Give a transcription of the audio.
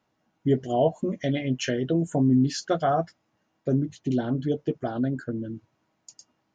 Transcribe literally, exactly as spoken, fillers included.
Wir brauchen eine Entscheidung vom Ministerrat, damit die Landwirte planen können.